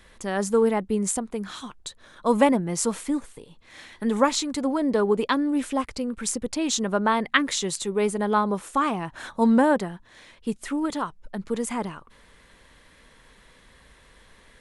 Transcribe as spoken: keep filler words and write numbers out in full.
as though it had been something hot, or venomous, or filthy, and rushing to the window with the unreflecting precipitation of a man anxious to raise an alarm of fire or murder, he threw it up and put his head out.